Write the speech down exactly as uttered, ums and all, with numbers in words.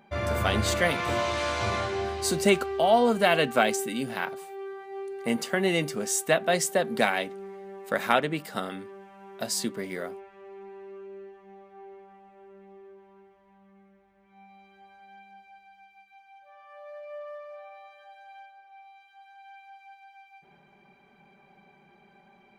to find strength. So take all of that advice that you have and turn it into a step-by-step guide for how to become a superhero.